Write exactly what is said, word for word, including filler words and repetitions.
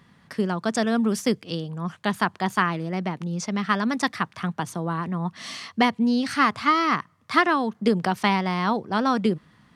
คือเราก็จะเริ่มรู้สึกเองเนาะกระสับกระส่ายหรืออะไรแบบนี้ใช่ไหมคะแล้วมันจะขับทางปัสสาวะเนาะแบบนี้ค่ะถ้าถ้าเราดื่มกาแฟแล้วแล้วเราดื่ม